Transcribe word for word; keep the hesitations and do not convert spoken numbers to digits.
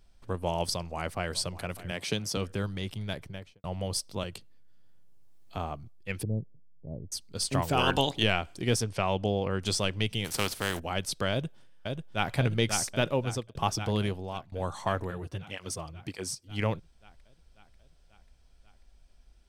revolves on Wi-Fi or some kind of connection. So if they're making that connection almost like um, infinite, it's a strong infallible. word. Yeah, I guess infallible, or just like making it so it's very widespread. That kind of makes that, that opens that, up the possibility of a lot more hardware within Amazon, because you don't